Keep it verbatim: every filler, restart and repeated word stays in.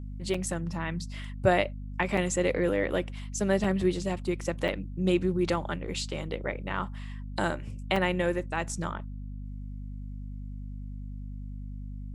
sometimes, but I kind of said it earlier, like some of the times we just have to accept that maybe we don't understand it right now. Um, and I know that that's not